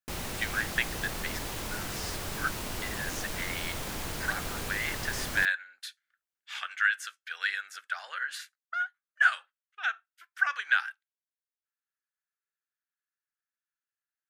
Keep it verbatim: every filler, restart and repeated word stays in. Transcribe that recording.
Do I think that baseball sport is a proper way to spend hundreds of billions of dollars? Uh, no, uh, probably not.